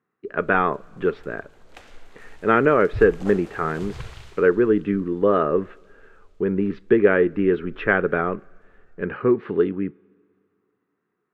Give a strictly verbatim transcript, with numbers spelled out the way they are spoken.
about just that. And I know I've said many times, but I really do love when these big ideas we chat about, and hopefully we